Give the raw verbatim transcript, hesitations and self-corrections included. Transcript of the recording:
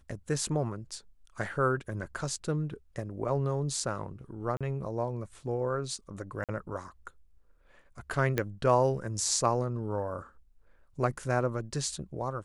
At this moment, I heard an accustomed and well-known sound running along the floors of the granite rock, a kind of dull and sullen roar, like that of a distant waterfall.